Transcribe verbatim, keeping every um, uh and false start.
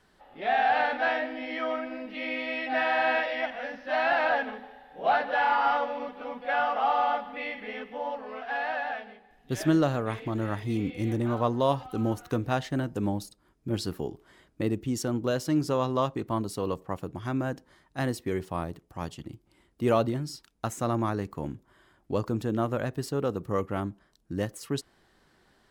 يا من ينجينا إحسان ودعوتك ربي بقرآن. Bismillah ar-Rahman ar-Rahim. In the name of Allah, the most compassionate, the most merciful. May the peace and blessings of Allah be upon the soul of Prophet Muhammad and his purified progeny. Dear audience, Assalamu alaikum. Welcome to another episode of the program, Let's Recite.